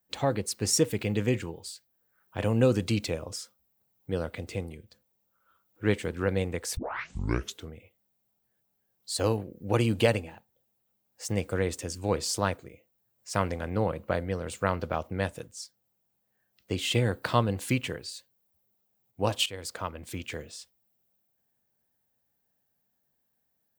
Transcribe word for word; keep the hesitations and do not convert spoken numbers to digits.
target specific individuals. I don't know the details, Miller continued. Richard remained expressive next to me. So, what are you getting at? Snake raised his voice slightly, sounding annoyed by Miller's roundabout methods. They share common features. What shares common features?